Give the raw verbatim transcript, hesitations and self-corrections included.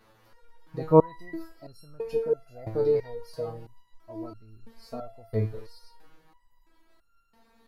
Decorative asymmetrical drapery hangs down over the sarcophagus.